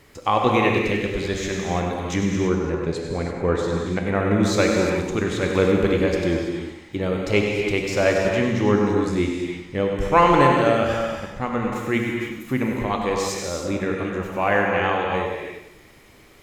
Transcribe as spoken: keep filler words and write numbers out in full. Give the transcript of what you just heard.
obligated to take a position on Jim Jordan at this point, of course. In, in our news cycle, the Twitter cycle, everybody has to, you know, take take sides. But Jim Jordan, who's the, you know, prominent uh, prominent free, Freedom Caucus uh, leader under fire now. I,